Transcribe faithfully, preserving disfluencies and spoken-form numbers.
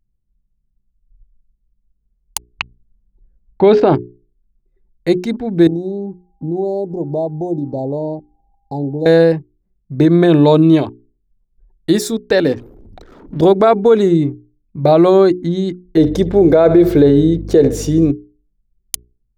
Kosa ekipu beni nuwe drogba boli ballon anglais bemmen lɔnya isu tɛlɛ drogba boli ballon i ekipu nga beflɛyi chelsea.